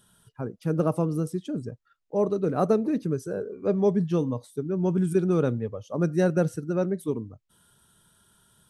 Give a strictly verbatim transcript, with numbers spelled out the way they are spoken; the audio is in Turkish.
Hani kendi kafamızdan seçiyoruz ya. Orada da öyle. Adam diyor ki mesela ben mobilci olmak istiyorum diyor. Mobil üzerine öğrenmeye başlıyor. Ama diğer dersleri de vermek zorunda.